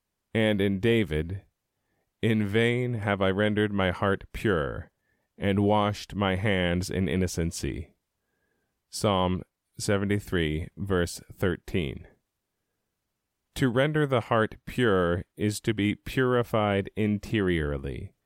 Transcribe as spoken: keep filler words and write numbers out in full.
And in David, in vain have I rendered my heart pure, and washed my hands in innocency. Psalm seventy-three, verse thirteen. To render the heart pure is to be purified interiorly,